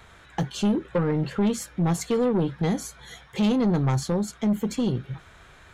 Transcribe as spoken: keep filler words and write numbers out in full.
acute or increased muscular weakness, pain in the muscles, and fatigue.